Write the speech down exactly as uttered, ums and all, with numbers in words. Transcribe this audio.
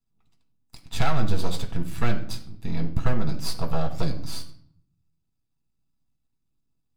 challenges us to confront the impermanence of all things.